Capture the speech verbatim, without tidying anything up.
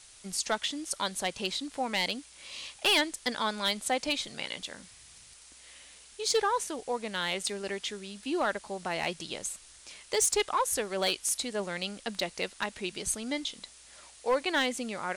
instructions on citation formatting, and an online citation manager. You should also organize your literature review article by ideas. This tip also relates to the learning objective I previously mentioned. Organizing your article